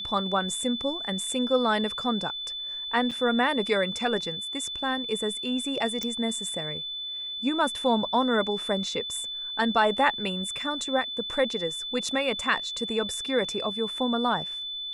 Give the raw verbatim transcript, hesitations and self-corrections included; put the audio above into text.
upon one simple and single line of conduct, and for a man of your intelligence this plan is as easy as it is necessary. You must form honourable friendships, and by that means counteract the prejudice which may attach to the obscurity of your former life.